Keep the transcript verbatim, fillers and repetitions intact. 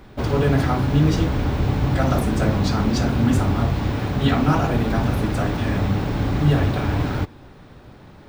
โทษเลยนะครับนี่ไม่ใช่การตัดสินใจของฉันฉันคงไม่สามารถมีอำนาจอะไรในการตัดสินใจแทนผู้ใหญ่ได้